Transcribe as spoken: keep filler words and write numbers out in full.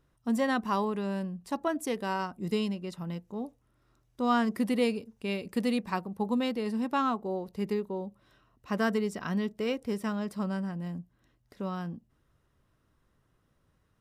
언제나 바울은 첫 번째가 유대인에게 전했고 또한 그들에게 그들이 복음에 대해서 회방하고 대들고 받아들이지 않을 때 대상을 전환하는 그러한